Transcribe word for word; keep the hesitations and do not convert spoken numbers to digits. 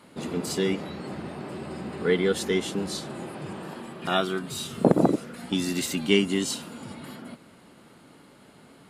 As you can see, radio stations, hazards, easy to see gauges.